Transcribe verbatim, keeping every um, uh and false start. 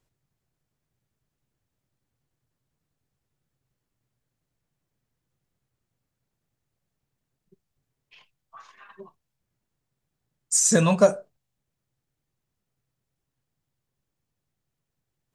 Você nunca.